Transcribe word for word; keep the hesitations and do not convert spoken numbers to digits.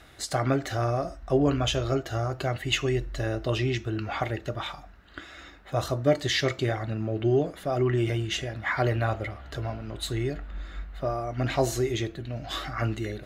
استعملتها أول ما شغلتها كان في شوية ضجيج بالمحرك تبعها، فخبرت الشركة عن الموضوع فقالوا لي هي يعني حالة نادرة تمام إنه تصير، فمن حظي إجت إنه عندي هي